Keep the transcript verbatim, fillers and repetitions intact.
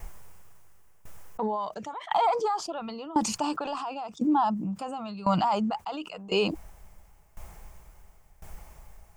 هو طب إحنا أنتِ عشرة مليون وهتفتحي كل حاجة أكيد ما بكذا مليون، هيتبقى لِك قد إيه؟